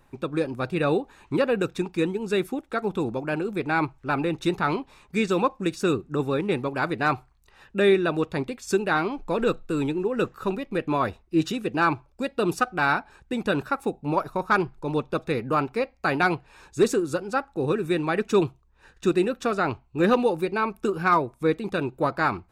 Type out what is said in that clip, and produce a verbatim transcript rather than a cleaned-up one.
tập luyện và thi đấu, nhất là được chứng kiến những giây phút các cầu thủ bóng đá nữ Việt Nam làm nên chiến thắng, ghi dấu mốc lịch sử đối với nền bóng đá Việt Nam. Đây là một thành tích xứng đáng có được từ những nỗ lực không biết mệt mỏi, ý chí Việt Nam, quyết tâm sắt đá, tinh thần khắc phục mọi khó khăn của một tập thể đoàn kết tài năng dưới sự dẫn dắt của huấn luyện viên Mai Đức Chung. Chủ tịch nước cho rằng người hâm mộ Việt Nam tự hào về tinh thần quả cảm,